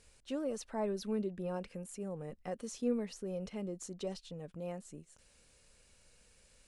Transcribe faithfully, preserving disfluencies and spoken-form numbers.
Julia's pride was wounded beyond concealment at this humorously intended suggestion of Nancy's.